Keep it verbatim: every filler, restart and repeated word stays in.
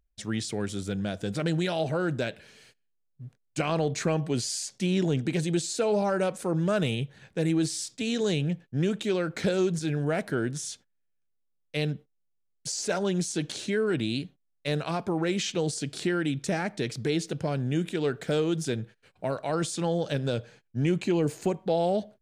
resources and methods. I mean, we all heard that Donald Trump was stealing because he was so hard up for money that he was stealing nuclear codes and records and selling security and operational security tactics based upon nuclear codes and our arsenal and the nuclear football